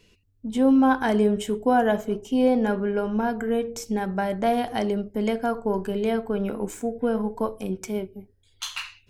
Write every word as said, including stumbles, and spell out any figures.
Juma alimchukua rafikiye Nabulo Magreth na baadaye alimpeleka kuogelea kwenye ufukwe huko Entebbe.